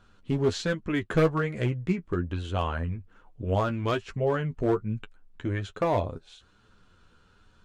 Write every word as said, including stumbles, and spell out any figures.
He was simply covering a deeper design, one much more important to his cause.